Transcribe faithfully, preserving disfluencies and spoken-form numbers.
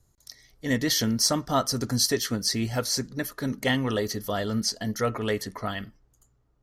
In addition, some parts of the constituency have significant gang-related violence and drug-related crime.